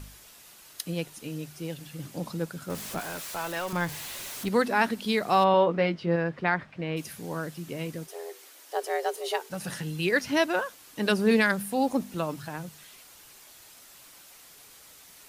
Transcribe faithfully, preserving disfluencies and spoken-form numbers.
Inject, injecteren is misschien een ongelukkige pa parallel, maar je wordt eigenlijk hier al een beetje klaargekneed voor het idee dat, er, dat, er, dat, we, ja, dat we geleerd hebben en dat we nu naar een volgend plan gaan.